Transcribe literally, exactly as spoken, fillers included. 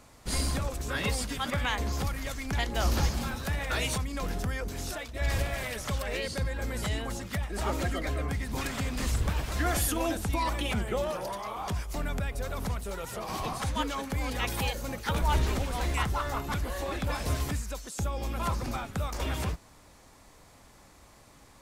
Nice. one hundred max. ten go. Nice. You're so fucking good. From the back to the front to the front. I'm watching. I can't. I'm watching. This is a for show. I'm not talking about luck.